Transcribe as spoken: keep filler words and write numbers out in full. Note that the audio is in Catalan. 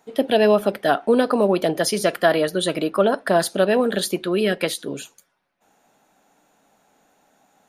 El projecte preveu afectar una coma vuitanta-sis hectàrees d'ús agrícola que es preveuen restituir a aquest ús.